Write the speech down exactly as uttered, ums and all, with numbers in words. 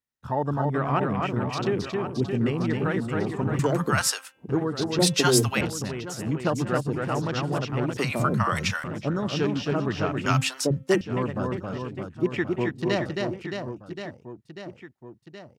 Call them on your auto insurance, too, too, with the name your price from Progressive. It works just, just the way it sounds. You tell Progressive how much you want to pay, pay for car insurance, and they'll show you coverage options that fit your budget. Get your quote today. Get your quote today.